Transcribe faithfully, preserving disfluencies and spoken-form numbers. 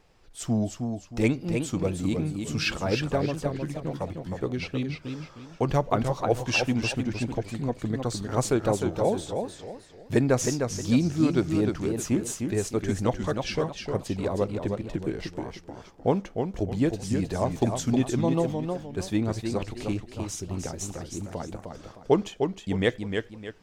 zu, zu denken, denken, zu überlegen, zu, überlegen, zu schreiben, zu schreiben damals natürlich noch, habe ich Bücher geschrieben, geschrieben und habe einfach aufgeschrieben, was mir durch den Kopf ging, habe gemerkt, das rasselt da so raus. Wenn das, wenn das gehen würde, während du erzählst, wäre es natürlich noch praktischer, du kannst dir die Arbeit mit dem Betitel ersparen. Und, und probiert, siehe da, funktioniert immer noch. Deswegen habe ich gesagt, okay, machst du den Geist da eben weiter. Und, und ihr merkt, ihr merkt,